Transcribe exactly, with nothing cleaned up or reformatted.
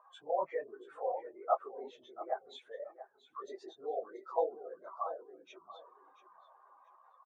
More generally form in the upper regions of the atmosphere, because it is normally colder in the higher regions.